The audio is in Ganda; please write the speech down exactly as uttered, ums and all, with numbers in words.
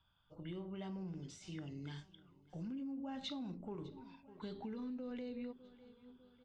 ku byobulamu mu nsi yonna. Omulimu gwakyo omukulu kwe kulondoola ebyo